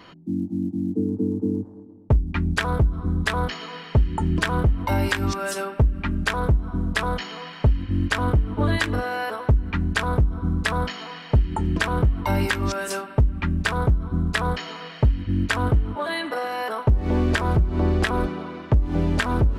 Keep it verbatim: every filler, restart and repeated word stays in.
Are you with a one battle? Are you with a one battle?